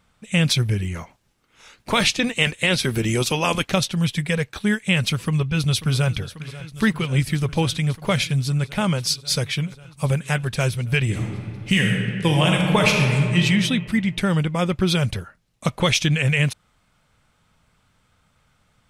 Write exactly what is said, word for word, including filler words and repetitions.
Answer video. Question and answer videos allow the customers to get a clear answer from the business presenter, frequently through the posting of questions in the comments section of an advertisement video. Here, the line of questioning is usually predetermined by the presenter. A question and answer